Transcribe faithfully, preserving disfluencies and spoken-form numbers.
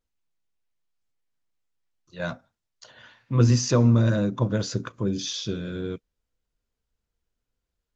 Yeah. Mas isso é uma conversa que depois, eh,